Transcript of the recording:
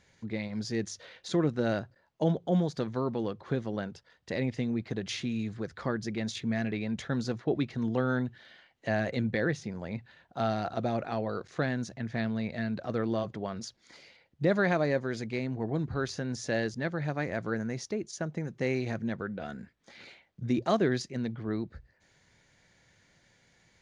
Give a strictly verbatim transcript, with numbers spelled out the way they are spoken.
games. It's sort of the almost a verbal equivalent to anything we could achieve with Cards Against Humanity in terms of what we can learn, uh, embarrassingly, uh, about our friends and family and other loved ones. Never Have I Ever is a game where one person says, never have I ever, and then they state something that they have never done. The others in the group